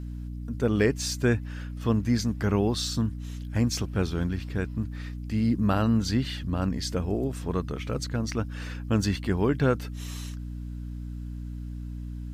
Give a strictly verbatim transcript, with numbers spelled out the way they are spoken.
der letzte von diesen großen Einzelpersönlichkeiten, die man sich, man ist der Hof oder der Staatskanzler, man sich geholt hat,